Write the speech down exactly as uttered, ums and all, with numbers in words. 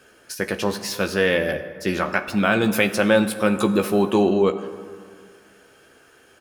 C'était quelque chose qui se faisait, tu sais, genre rapidement, là, une fin de semaine, tu prends une couple de photos. Euh,